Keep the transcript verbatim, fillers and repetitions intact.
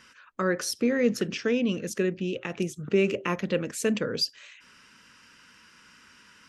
our experience and training is going to be at these big academic centers.